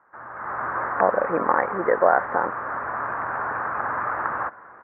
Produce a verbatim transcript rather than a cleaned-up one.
Although he might, he did last time.